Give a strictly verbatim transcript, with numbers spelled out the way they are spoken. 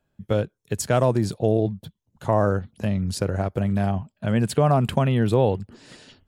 but it's got all these old car things that are happening now. I mean, it's going on twenty years old.